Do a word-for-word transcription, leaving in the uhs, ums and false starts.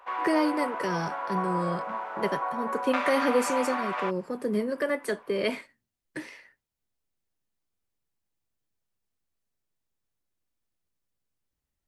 くらいなんか、あの、なんかほんと展開激しめじゃないと、ほんと眠くなっちゃって。